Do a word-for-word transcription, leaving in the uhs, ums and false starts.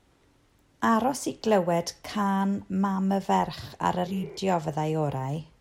Aros i glywed cân mam y ferch ar y radio fyddai orau.